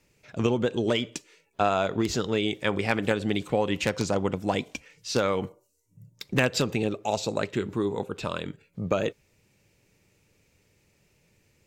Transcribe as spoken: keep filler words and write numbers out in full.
a little bit late uh, recently, and we haven't done as many quality checks as I would have liked. So that's something I'd also like to improve over time. But